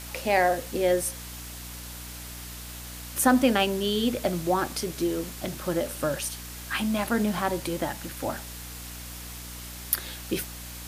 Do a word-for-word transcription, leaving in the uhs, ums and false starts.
care is something I need and want to do and put it first. I never knew how to do that before.